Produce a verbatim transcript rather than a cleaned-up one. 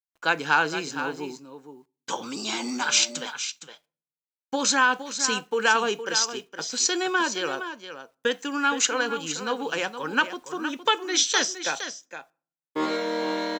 Kať hází znovu, to mě naštve. Pořád si jí podávají prsty. A to se nemá dělat. Petruna už ale hodí znovu a jako na potvoru jí padne šestka.